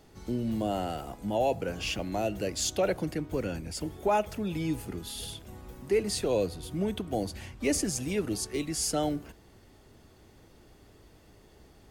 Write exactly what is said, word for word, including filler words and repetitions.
uma, uma obra chamada História Contemporânea. São quatro livros deliciosos, muito bons. E esses livros, eles são